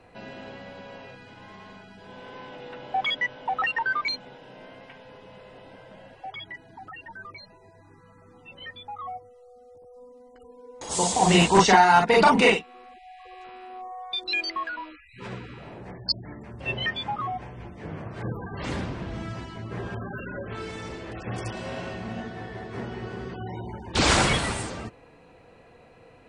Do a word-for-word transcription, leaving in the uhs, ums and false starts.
Come cosa petonque.